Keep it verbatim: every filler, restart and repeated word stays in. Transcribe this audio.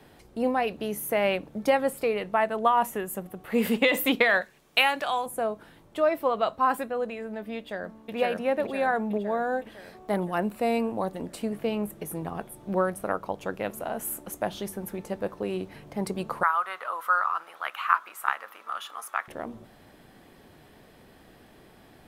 You might be, say, devastated by the losses of the previous year, and also joyful about possibilities in the future. future the idea that future, we are more future, future, than one thing, more than two things, is not words that our culture gives us, especially since we typically tend to be crowded over on the like happy side of the emotional spectrum.